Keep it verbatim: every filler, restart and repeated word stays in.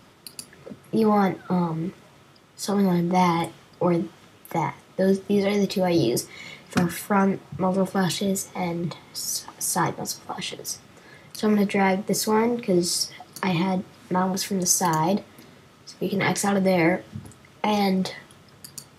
you want um, something like that or that. Those These are the two I use for front muzzle flashes and side muzzle flashes. So I'm going to drag this one because I had mine was from the side. So we can X out of there. And